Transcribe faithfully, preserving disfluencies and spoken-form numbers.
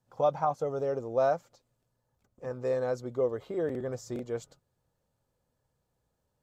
clubhouse over there to the left. And then as we go over here, you're going to see just